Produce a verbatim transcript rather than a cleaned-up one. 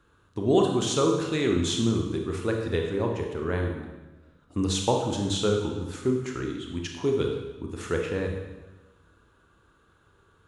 The water was so clear and smooth it reflected every object around, and the spot was encircled with fruit trees which quivered with the fresh air.